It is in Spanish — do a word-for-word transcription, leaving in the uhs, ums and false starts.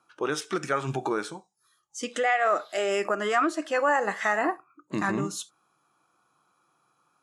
¿Podrías platicarnos un poco de eso? Sí, claro. Eh, cuando llegamos aquí a Guadalajara, uh-huh. a los